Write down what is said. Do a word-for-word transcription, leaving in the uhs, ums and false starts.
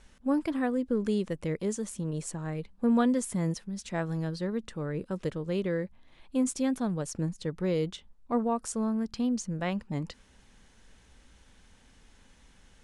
One can hardly believe that there is a seamy side when one descends from his travelling observatory a little later and stands on Westminster Bridge or walks along the Thames Embankment.